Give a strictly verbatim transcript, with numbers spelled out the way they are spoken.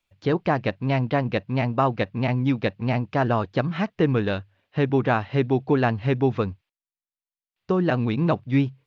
chéo k gạch ngang ran gạch ngang bao gạch ngang nhiêu gạch ngang calo chấm html hebora hebocolan hebovần. Tôi là Nguyễn Ngọc Duy,